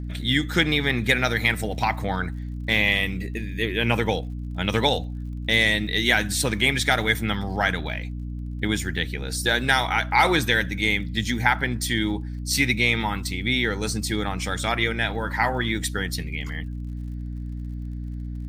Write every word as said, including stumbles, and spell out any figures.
You couldn't even get another handful of popcorn and another goal, another goal. And yeah, so the game just got away from them right away. It was ridiculous. Now, I, I was there at the game. Did you happen to see the game on T V or listen to it on Sharks Audio Network? How were you experiencing the game, Aaron?